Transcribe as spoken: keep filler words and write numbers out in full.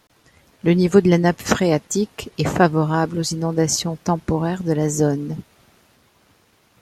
Le niveau de la nappe phréatique est favorable aux inondations temporaires de la zone.